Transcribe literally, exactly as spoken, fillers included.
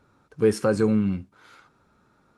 Talvez fazer um,